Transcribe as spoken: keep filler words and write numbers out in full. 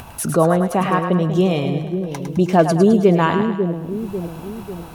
It's going to happen again because we did not